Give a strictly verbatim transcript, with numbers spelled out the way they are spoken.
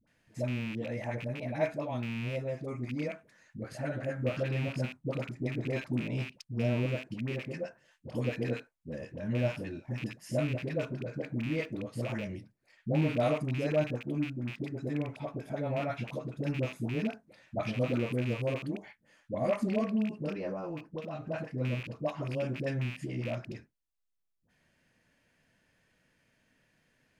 أفلام غير أي حاجة تانية. أنا عارف طبعًا إن هي ليها دور كبيرة، بس أنا باحب أخلّي مثلًا بطلة الفيلم كده تكون إيه، زي ما باقول لك كبيرة كده، تاخدها كده ت تعملها في حتة السمنة كده وتبدأ تاكل بيها، بتبقى بصراحة جميلة. المهم تعرفني إزاي بقى أنت بتقول الكبدة تقريبًا بتتحط في حاجة معينة عشان خاطر تنضف وكده، عشان خاطر لو في زفارة تروح، وعرّفني برضه الطريقة بقى والقطعة بتاعتك لمّا بتقطعها صغير بتعمل فيها إيه بعد كده؟